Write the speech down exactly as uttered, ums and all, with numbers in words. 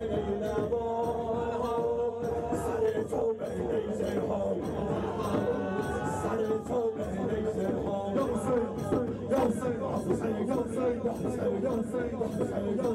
又衰又衰又衰又衰又衰又衰又衰。